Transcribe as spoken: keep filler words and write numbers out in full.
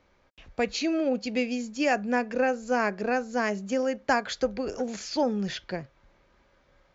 почему у тебя везде одна гроза гроза сделай так чтобы солнышко